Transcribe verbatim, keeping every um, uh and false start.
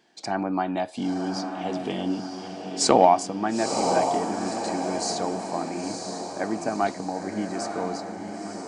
Time with my nephews has been so awesome. My nephew Beckett, who's two, is so funny. Every time I come over, he just goes,